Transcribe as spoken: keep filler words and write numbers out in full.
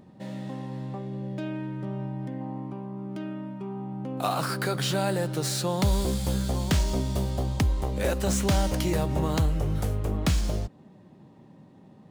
Ах, как жаль, это сон, это сладкий обман.